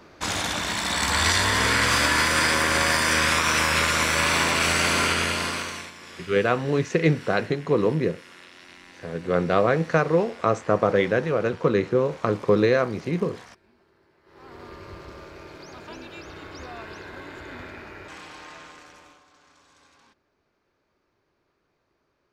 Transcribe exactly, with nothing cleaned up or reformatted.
Yo era muy sedentario en Colombia. O sea, yo andaba en carro hasta para ir a llevar al colegio, al cole a mis hijos.